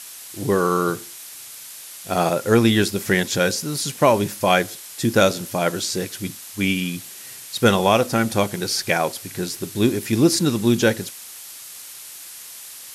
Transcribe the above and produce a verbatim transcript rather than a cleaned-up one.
were uh, early years of the franchise. So this is probably five, two thousand five or six. We we spent a lot of time talking to scouts because the Blue. If you listen to the Blue Jackets